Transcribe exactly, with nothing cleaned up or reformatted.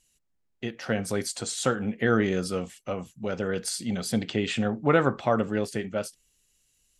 it translates to certain areas of, of whether it's, you know, syndication or whatever part of real estate investing